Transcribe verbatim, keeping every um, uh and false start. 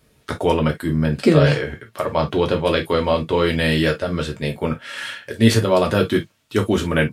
kolmekymmentä Kyllä. tai varmaan tuotevalikoima on toinen ja tämmöiset, niin kuin, että niissä tavallaan täytyy joku semmoinen